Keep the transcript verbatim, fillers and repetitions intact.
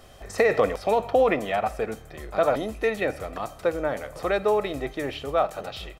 生徒にその通りにやらせるっていう、だからインテリジェンスが全くないのよ。それ通りにできる人が正しい。